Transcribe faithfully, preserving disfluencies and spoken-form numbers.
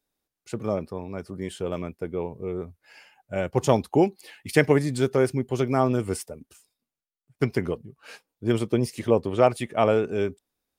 Przebrnąłem to najtrudniejszy element tego e, początku i chciałem powiedzieć, że to jest mój pożegnalny występ w tym tygodniu. Wiem, że to niskich lotów żarcik, ale